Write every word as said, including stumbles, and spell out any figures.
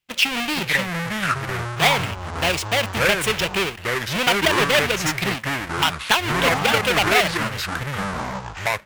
C'è un libro. Bene, da esperti cazzeggiatori. Non abbiamo voglia di scrivere, ma tanto fiato da perdere.